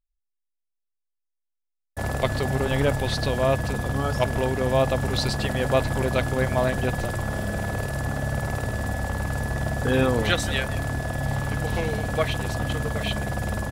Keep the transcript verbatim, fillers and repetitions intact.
Pak to budu někde postovat, no, uploadovat a budu se s tím jebat kvůli takovým malým dětem. Jo. Úžasně. Vypukl v bašně, skočil do bašny.